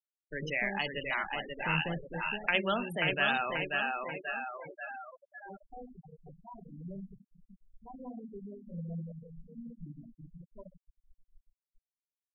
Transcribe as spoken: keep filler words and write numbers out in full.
For Jared, I did not. I did not. I will say though, though, though, though.